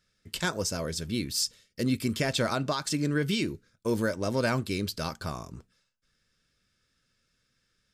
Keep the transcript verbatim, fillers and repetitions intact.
countless hours of use, and you can catch our unboxing and review over at level down games dot com.